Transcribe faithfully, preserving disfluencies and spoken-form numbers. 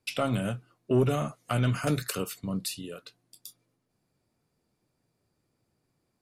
Stange oder einem Handgriff montiert.